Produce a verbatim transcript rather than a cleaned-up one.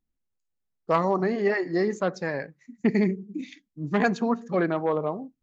कहो नहीं, ये यही सच है। मैं झूठ थोड़ी ना बोल रहा हूँ।